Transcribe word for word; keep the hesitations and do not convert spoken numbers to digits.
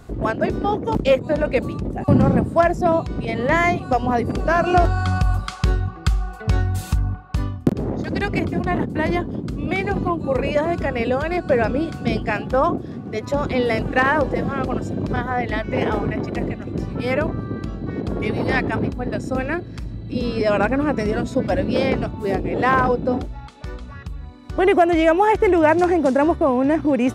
Cuando hay poco, esto es lo que pinta. Unos refuerzos, bien light, vamos a disfrutarlo. Yo creo que esta es una de las playas menos concurridas de Canelones, pero a mí me encantó. De hecho, en la entrada, ustedes van a conocer más adelante a unas chicas que nos recibieron, que viven acá mismo en la zona, y de verdad que nos atendieron súper bien, nos cuidan el auto. Bueno, y cuando llegamos a este lugar nos encontramos con una jurista